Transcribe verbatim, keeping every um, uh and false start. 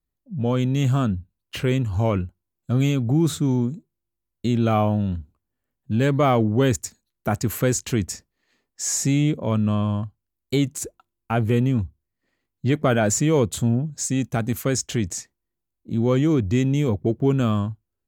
Moynihan Train Hall ní gúúsù ìlà oòrùn lẹ́bàá West thirty-first Street sí ọ̀nà eighth Avenue, yípadà sí ọ̀tún sí thirty-first Street. Ìwọ yóò dé ní òpópónà